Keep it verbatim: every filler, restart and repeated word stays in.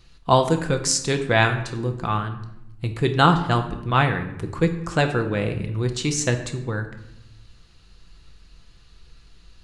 All the cooks stood round to look on, and could not help admiring the quick, clever way in which he set to work.